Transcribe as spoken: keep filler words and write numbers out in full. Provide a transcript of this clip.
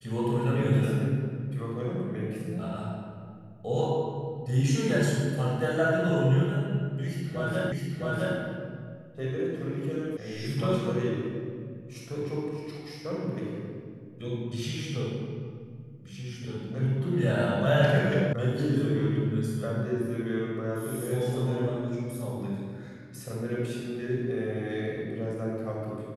Pivot oynamıyor değil mi? Benimkisi pivot oynamıyor mu benimkisinde? Aa. O değişiyor gerçi. Farklı yerlerde de oynuyor da. Büyük ihtimalle büyük ihtimalle Şeyleri, turnikeleri, e, lig şutör. maçları iyi. Şutu, çok çok şutör mü peki? Yok, dişi şutör. Dişi şutör. Unuttum ya. Bayağı Ben de benimkini izlemiyorum. unuttum resmen. Ben de izlemiyorum bayağıdır ve Son sanırım zamanlarda çok saldık. sanırım şimdi e, birazdan kalkıp